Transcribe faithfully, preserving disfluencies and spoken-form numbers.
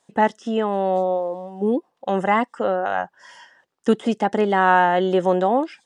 partie en mou, en vrac, euh, tout de suite après la, les vendanges.